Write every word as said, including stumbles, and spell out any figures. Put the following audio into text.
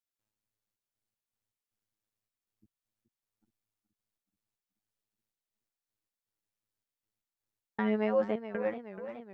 A mí me gusta.